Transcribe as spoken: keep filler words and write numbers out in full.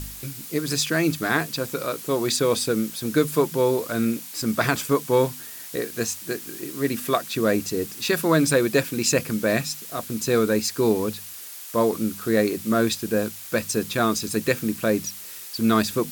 it was a strange match. I, th- I thought we saw some, some good football and some bad football. It, this, the, it really fluctuated. Sheffield Wednesday were definitely second best up until they scored. Bolton created most of the better chances. They definitely played some nice football.